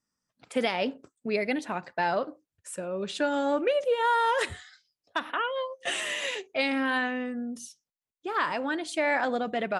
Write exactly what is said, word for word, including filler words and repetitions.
today we are going to talk about social media. And yeah, I want to share a little bit about